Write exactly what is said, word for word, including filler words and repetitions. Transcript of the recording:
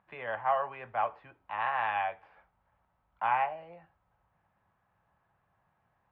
Fear, how are we about to act? I